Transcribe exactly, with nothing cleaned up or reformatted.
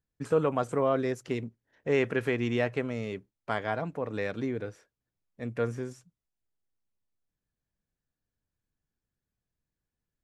Esto lo más probable es que eh, preferiría que me pagaran por leer libros. Entonces,